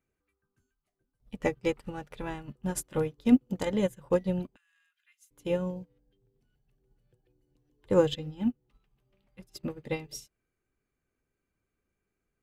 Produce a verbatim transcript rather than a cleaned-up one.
Итак, для этого мы открываем настройки. Далее заходим в раздел приложения. Здесь мы выбираем